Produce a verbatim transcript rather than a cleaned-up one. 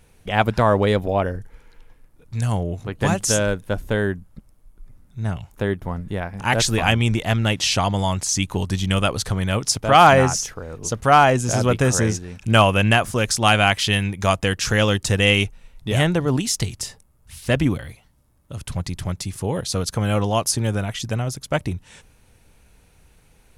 Avatar: Way of Water. No, like the, what? the the third. No, third one. Yeah, actually, I mean the M. Night Shyamalan sequel. Did you know that was coming out? Surprise! That's not true. Surprise! This That'd is what this crazy. is. No, the Netflix live action got their trailer today, yeah. and the release date February of twenty twenty-four. So it's coming out a lot sooner than actually than I was expecting.